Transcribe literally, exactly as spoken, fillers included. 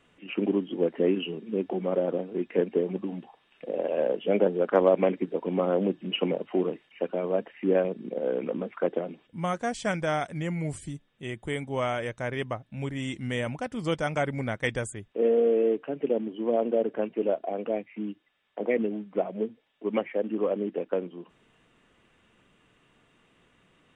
ichishungurudzwa chaizvo negomarara rekanza yemudumbu. Uh, zvanga zvakavamanikidza kwemwedzi mishoma yapfuura, saka vatisiya uh, namasikati ano. Makashanda nemufi eh, kwenguva yakareba muri meya, mukatiudza kuti anga ari munhu akaita sei? Eh, kansela Muzuva anga ari kansela anga achi anga ine udzamu hwemashandiro anoita Kanzuru.